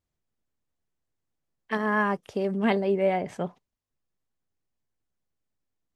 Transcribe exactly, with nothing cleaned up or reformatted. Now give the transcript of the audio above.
Ah, qué mala idea eso.